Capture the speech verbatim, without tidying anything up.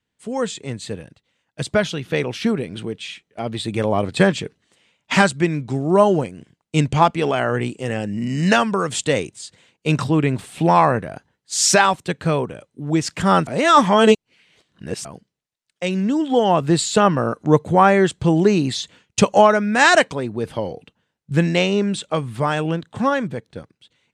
force incident, especially fatal shootings, which obviously get a lot of attention, has been growing in popularity in a number of states, including Florida, South Dakota, Wisconsin. Yeah, honey. A new law this summer requires police to automatically withhold the names of violent crime victims